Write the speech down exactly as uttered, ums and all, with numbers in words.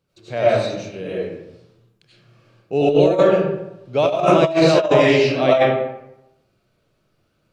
passage today. O Lord, God of my salvation, I